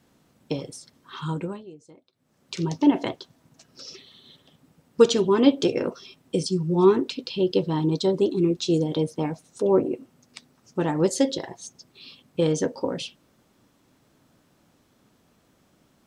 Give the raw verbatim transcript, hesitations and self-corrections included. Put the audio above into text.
is how do I use it to my benefit? What you want to do is you want to take advantage of the energy that is there for you. What I would suggest is, of course,